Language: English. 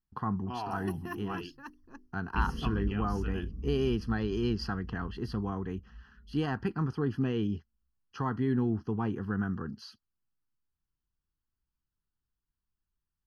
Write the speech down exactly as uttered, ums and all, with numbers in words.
crumbled stone oh, is mate. an absolute worldie. It? it is, mate. It is something else. It's a worldie. So yeah, pick number three for me, Tribunal, The Weight of Remembrance.